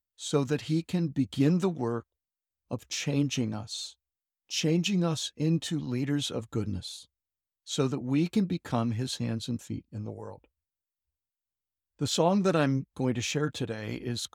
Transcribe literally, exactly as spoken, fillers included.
so that he can begin the work of changing us, changing us into leaders of goodness, so that we can become his hands and feet in the world. The song that I'm going to share today is